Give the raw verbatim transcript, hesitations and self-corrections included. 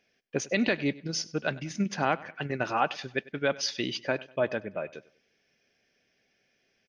Das Endergebnis wird an diesem Tag an den Rat für Wettbewerbsfähigkeit weitergeleitet.